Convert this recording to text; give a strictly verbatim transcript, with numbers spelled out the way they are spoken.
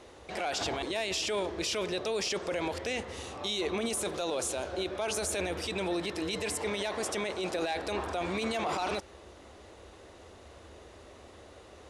Кращими. Я йшов, йшов для того, щоб перемогти, і мені це вдалося. І перш за все необхідно володіти лідерськими якостями, інтелектом та вмінням гарно